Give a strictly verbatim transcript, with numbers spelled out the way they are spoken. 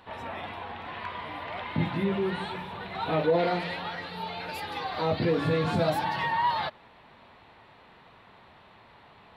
Pedimos agora a presença